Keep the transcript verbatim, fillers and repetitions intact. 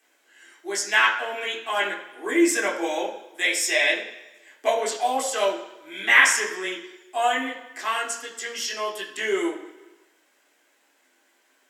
was not only unreasonable, they said, but was also massively unconstitutional to do